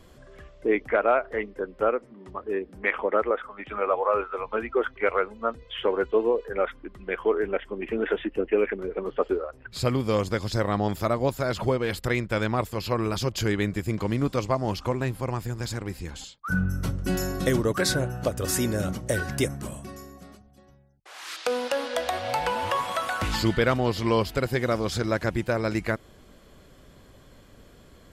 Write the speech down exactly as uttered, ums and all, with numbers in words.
eh, cara a intentar eh, mejorar las condiciones laborales de los médicos, que redundan sobre todo en las mejor en las condiciones asistenciales que merecen nuestra ciudadanía. Saludos de José Ramón Zaragoza. Es jueves treinta de marzo, son las ocho y veinticinco minutos. Vamos con la información de servicios. Eurocasa patrocina El Tiempo. Superamos los trece grados en la capital Alicante.